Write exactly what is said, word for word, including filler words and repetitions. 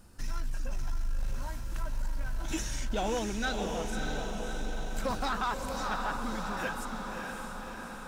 Ya oğlum ne korkarsın ya?